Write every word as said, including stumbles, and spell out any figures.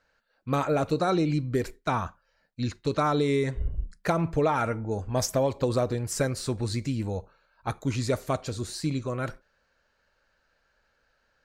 ma la totale libertà, il totale campo largo, ma stavolta usato in senso positivo, a cui ci si affaccia su Silicon Arc